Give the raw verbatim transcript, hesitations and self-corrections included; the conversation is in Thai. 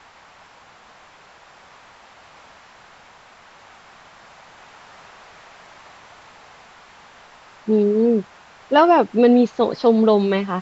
อืมแล้วแบบมันมีโสชมรมไหมคะ